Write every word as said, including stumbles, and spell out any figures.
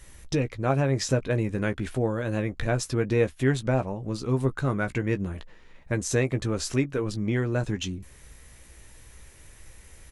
Dick, not having slept any the night before and having passed through a day of fierce battle, was overcome after midnight, and sank into a sleep that was mere lethargy.